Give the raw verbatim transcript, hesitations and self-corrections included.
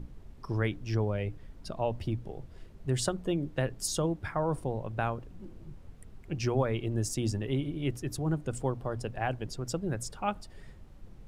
great joy to all people. There's something that's so powerful about joy in this season. It's it's one of the four parts of Advent, so it's something that's talked